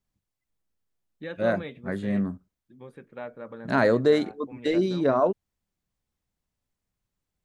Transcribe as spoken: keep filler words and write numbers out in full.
E É, atualmente, você imagino. você está trabalhando Ah, eu também dei, na eu dei comunicação? aula.